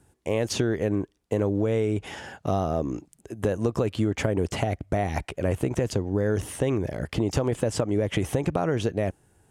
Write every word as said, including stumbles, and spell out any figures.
answer in in a way um, that looked like you were trying to attack back, and I think that's a rare thing there. Can you tell me if that's something you actually think about, or is it not?